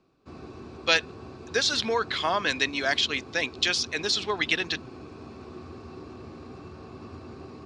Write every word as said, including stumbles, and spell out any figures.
But this is more common than you actually think. Just and this is where we get into